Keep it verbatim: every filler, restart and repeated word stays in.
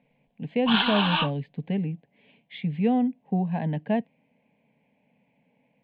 לפי הגישה הזאת האריסטוטלית, שוויון הוא הענקת